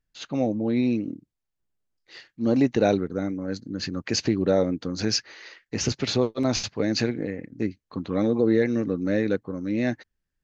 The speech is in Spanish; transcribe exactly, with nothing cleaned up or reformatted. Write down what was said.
Es como muy, no es literal, ¿verdad? No es, no- sino que es figurado. Entonces, estas personas pueden ser, eh, de, controlan los gobiernos, los medios, la economía